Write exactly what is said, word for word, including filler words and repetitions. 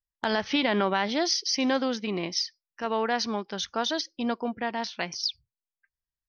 A la fira no vages si no dus diners, que veuràs moltes coses i no compraràs res.